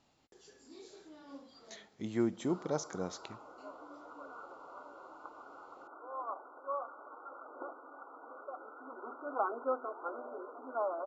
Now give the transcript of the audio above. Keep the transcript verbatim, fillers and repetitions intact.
ютуб раскраски